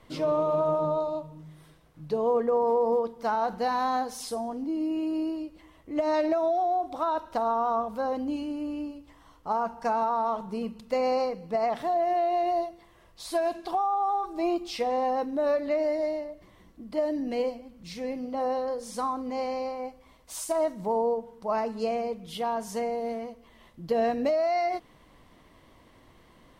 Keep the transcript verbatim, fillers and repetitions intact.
De l'autre dans son nid, le long bras tard venu, à cardipté berré, se trouve vite chemelé, de mes jeunes années, c'est vos poyets jazzés, de mes